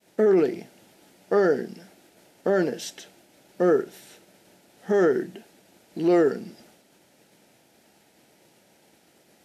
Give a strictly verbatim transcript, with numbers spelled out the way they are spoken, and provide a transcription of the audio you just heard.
early, earn, earnest, earth, heard, learn.